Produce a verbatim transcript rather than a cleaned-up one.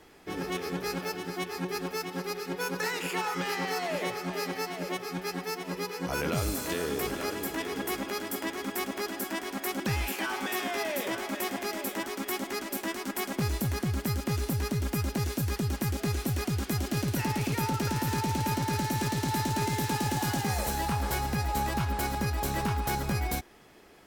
¡Déjame! Adelante.